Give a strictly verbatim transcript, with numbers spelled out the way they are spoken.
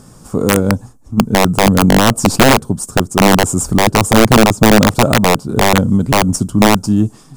äh, sagen wir, Nazi-Schlägertrupps trifft, sondern dass es vielleicht auch sein kann, dass man auf der Arbeit äh, mit Leuten zu tun hat, die